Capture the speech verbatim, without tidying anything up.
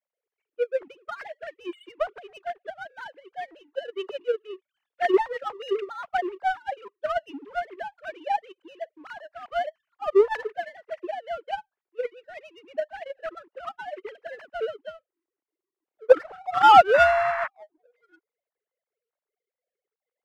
ती बिल्डिंग भाड्यासाठी शिवा सैनिकांसह नागरिकांनी गर्दी केली होती. कल्याणगावील महापालिका आयुक्त इंदुराणी खडिया देखील स्मारकावर अभिवादन करण्यासाठी आल्या होत्या. या ठिकाणी विविध कार्यक्रमांचं आयोजन करण्यात आलं होतं.